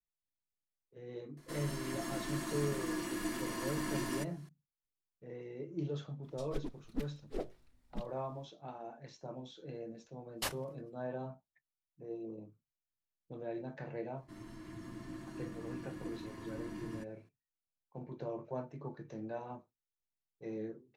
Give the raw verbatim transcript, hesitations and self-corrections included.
eh, el asunto de- del internet también, eh, y los computadores, por supuesto. Ahora vamos a, estamos en este momento en una era eh, donde hay una carrera tecnológica por desarrollar el primer computador cuántico que tenga eh,